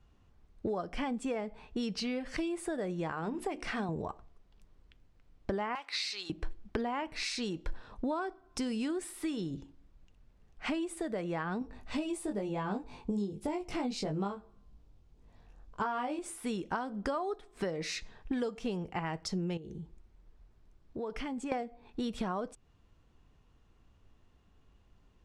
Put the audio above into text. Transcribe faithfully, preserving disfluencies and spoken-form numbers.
我看见一只黑色的羊在看我。Black sheep, black sheep, what do you see? 黑色的羊，黑色的羊，你在看什么？ I see a goldfish looking at me. 我看见一条